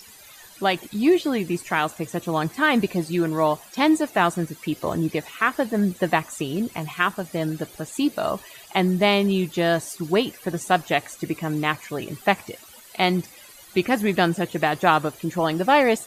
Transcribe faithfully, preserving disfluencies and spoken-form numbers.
Like, usually these trials take such a long time because you enroll tens of thousands of people and you give half of them the vaccine and half of them the placebo, and then you just wait for the subjects to become naturally infected. And because we've done such a bad job of controlling the virus,